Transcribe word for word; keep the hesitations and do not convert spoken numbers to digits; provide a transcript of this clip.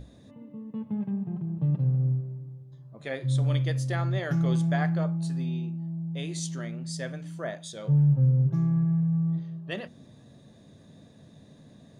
Okay, so when it gets down there, it goes back up to the A string, seventh fret. So then it